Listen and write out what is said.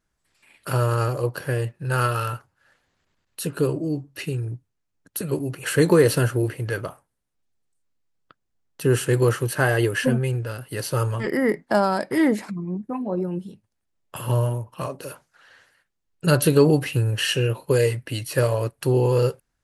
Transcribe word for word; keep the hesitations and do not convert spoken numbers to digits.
啊，OK，那这个物品，这个物品，水果也算是物品，对吧？就是水果、蔬菜啊，有生对，命的也算吗？是日呃日常生活用品。哦，好的。那这个物品是会比较多，